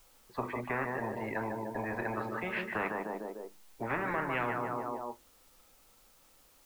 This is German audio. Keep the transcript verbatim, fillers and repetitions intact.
so viel Geld in, die, in, in diese Industrie steckt, will man ja